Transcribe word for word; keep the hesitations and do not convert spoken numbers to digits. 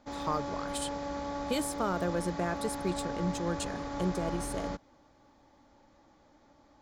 hogwash. His father was a Baptist preacher in Georgia, and Daddy said,